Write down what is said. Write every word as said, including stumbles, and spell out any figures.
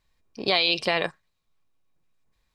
Y ahí, claro.